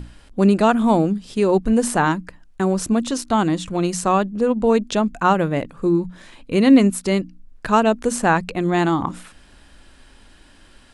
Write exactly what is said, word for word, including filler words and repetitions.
When he got home, he opened the sack and was much astonished when he saw a little boy jump out of it, who, in an instant, caught up the sack and ran off.